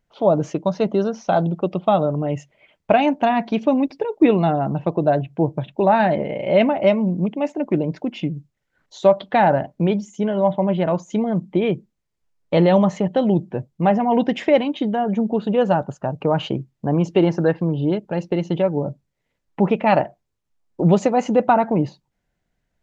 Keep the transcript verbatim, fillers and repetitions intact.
Foda, você com certeza sabe do que eu tô falando, mas para entrar aqui foi muito tranquilo na, na faculdade, por particular, é, é, ma- é muito mais tranquilo, é indiscutível. Só que, cara, medicina, de uma forma geral, se manter, ela é uma certa luta, mas é uma luta diferente da, de um curso de exatas, cara, que eu achei, na minha experiência do F M G para a experiência de agora. Porque, cara, você vai se deparar com isso.